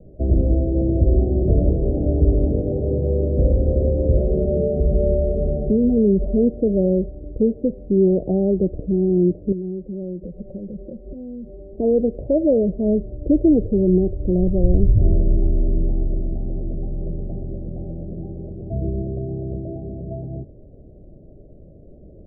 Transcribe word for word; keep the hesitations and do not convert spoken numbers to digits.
Even in principles, please pursue all the time to make very difficult decisions. However, Cover has taken it to the next level.